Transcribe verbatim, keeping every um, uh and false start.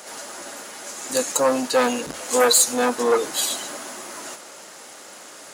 The content was nebulous.